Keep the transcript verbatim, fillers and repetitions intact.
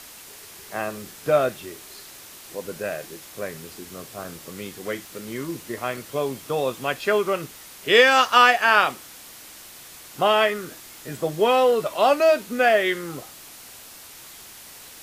and dirges for the dead. It's plain this is no time for me to wait for news behind closed doors. My children, here I am. Mine is the world-honored name